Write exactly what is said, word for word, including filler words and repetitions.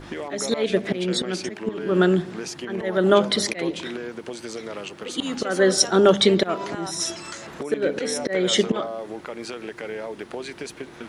as labour pains on a pregnant woman, and they will not escape. But you, brothers, are not in darkness, so that this day should not